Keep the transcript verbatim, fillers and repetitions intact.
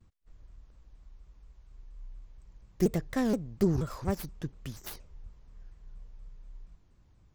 Ты такая дура, хватит тупить.